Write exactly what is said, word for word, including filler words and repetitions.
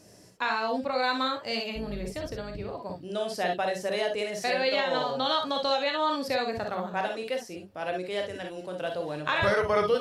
a un programa en, en Univision, si no me equivoco. No sé, al parecer ella tiene cierto... Pero ella no, no, no, no, todavía no ha anunciado que está trabajando. Para mí que sí, para mí que ella tiene algún contrato bueno. Pero, pero tú